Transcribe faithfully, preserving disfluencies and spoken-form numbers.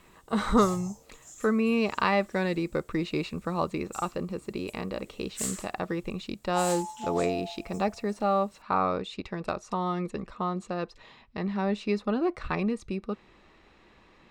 Um, for me, I've grown a deep appreciation for Halsey's authenticity and dedication to everything she does, the way she conducts herself, how she turns out songs and concepts, and how she is one of the kindest people.